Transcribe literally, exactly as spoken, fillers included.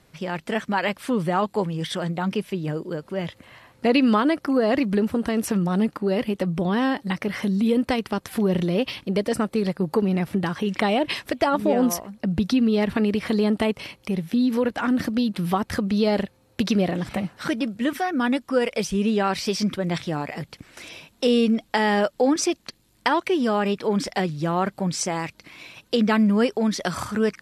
jaar terug, maar ek voel welkom hierso en dankie vir jou ook, hoor. Nou die mannekoor, die Bloemfontein se mannekoor het 'n baie lekker geleentheid wat voorlê en dit is natuurlik hoekom jy nou vandag hier kuier. Vertel vir ja. ons 'n bietjie meer van hierdie geleentheid. Deur wie word dit aangebied? Wat gebeur? Bietjie meer inligting. Goed, die Bloemfontein mannekoor is hierdie jaar sesentwintig jaar oud. En uh ons het elke jaar het ons 'n jaarkonsert en dan nooi ons 'n groot